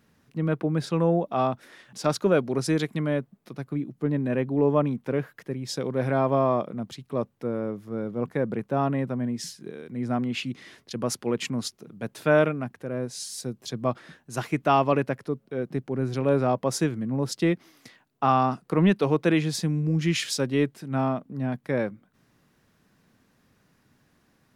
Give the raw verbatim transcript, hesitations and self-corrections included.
řekněme, pomyslnou a sázkové burzy, řekněme, je to takový úplně neregulovaný trh, který se odehrává například v Velké Británii, tam je nej, nejznámější třeba společnost Betfair, na které se třeba zachytávaly takto ty podezřelé zápasy v minulosti. A kromě toho tedy, že si můžeš vsadit na nějaké